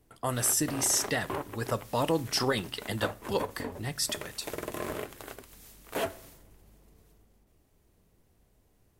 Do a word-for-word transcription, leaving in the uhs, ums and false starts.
on a city step with a bottled drink and a book next to it.